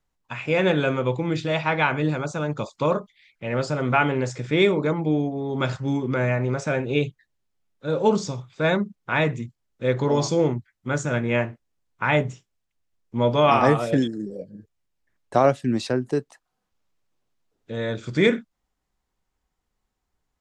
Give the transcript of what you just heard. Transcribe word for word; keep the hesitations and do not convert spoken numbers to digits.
احيانا لما بكون مش لاقي حاجه اعملها مثلا كفطار، يعني مثلا بعمل نسكافيه وجنبه مخبوق ما، يعني مثلا ايه، آه، قرصه، فاهم؟ عادي. آه، اه، كرواسون مثلا يعني، عادي الموضوع. عارف ال... تعرف المشلتت؟ آه، الفطير.